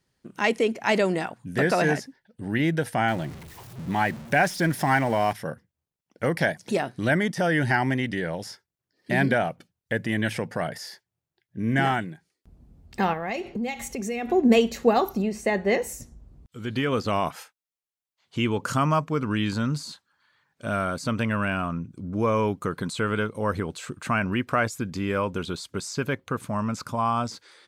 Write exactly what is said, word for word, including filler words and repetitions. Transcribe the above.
I think, I don't know. This but go is, ahead. Read the filing. My best and final offer. Okay. Yeah. Let me tell you how many deals mm-hmm. end up at the initial price. None. Yeah. All right. Next example, May twelfth, you said this. The deal is off. He will come up with reasons, uh, something around woke or conservative, or he will tr- try and reprice the deal. There's a specific performance clause